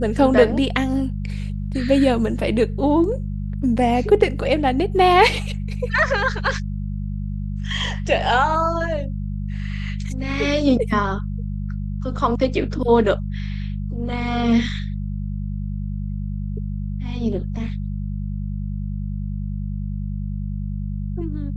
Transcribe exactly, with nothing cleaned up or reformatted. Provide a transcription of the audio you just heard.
Mình không được đi ăn thì bây giờ mình phải được uống. Và quyết định của em là nết na. Trời ơi, na gì nhờ? Tôi không thể chịu thua được. Na na gì được ta?